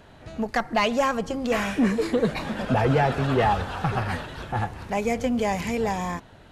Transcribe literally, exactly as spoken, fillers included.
Một cặp đại gia và chân dài. Đại gia chân dài. Đại gia chân dài hay là